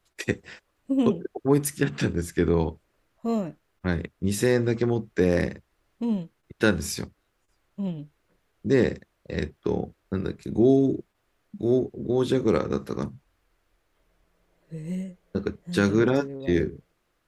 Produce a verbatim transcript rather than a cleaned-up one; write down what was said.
で、とってうん。も思いつきだったんですけど、はい。はい、にせんえんだけ持ってうん。行ったんですよ。うん。で、えっと、なんだっけ、ゴー、ゴー、ゴージャグラーだったかな。えなんか、ー、ジャグラー何それは。っていう、